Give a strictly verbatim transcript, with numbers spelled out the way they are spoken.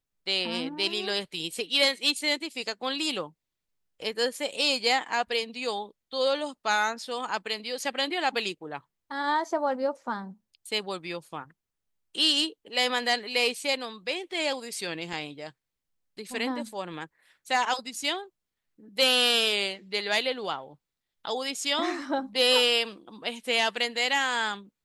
de, de Lilo Ah, y Stitch. Se- Y, de- y se identifica con Lilo. Entonces ella aprendió todos los pasos, aprendió, se aprendió la película, ah, se volvió fan. se volvió fan. Y le mandan, le hicieron veinte audiciones a ella, diferentes Ajá. formas. O sea, audición de, del baile luau, audición de este, aprender a